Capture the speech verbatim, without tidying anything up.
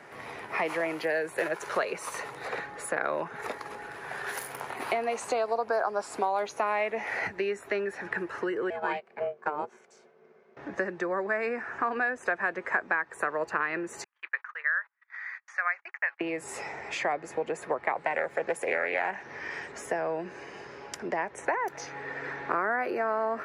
hydrangeas in its place. So, and they stay a little bit on the smaller side. These things have completely like engulfed the doorway almost. I've had to cut back several times to keep it clear. So I think that these shrubs will just work out better for this area. So that's that. All right, y'all.